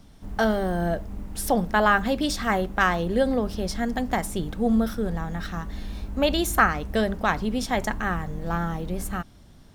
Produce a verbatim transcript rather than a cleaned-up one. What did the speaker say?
เอ่อส่งตารางให้พี่ชัยไปเรื่องโลเคชั่นตั้งแต่สี่ทุ่มเมื่อคืนแล้วนะคะไม่ได้สายเกินกว่าที่พี่ชัยจะอ่านไลน์ด้วยซ้ำ